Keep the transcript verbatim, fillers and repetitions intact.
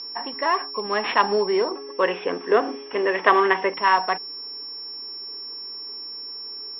como es Samubio, por ejemplo, siendo que estamos en una fecha particular.